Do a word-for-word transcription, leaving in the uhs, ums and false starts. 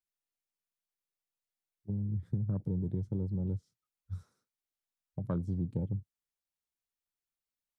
Mm, aprenderías a las malas a falsificar.